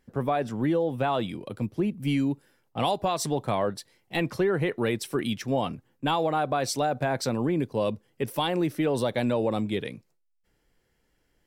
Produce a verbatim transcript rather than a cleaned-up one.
provides real value, a complete view on all possible cards, and clear hit rates for each one. Now when I buy slab packs on Arena Club, it finally feels like I know what I'm getting.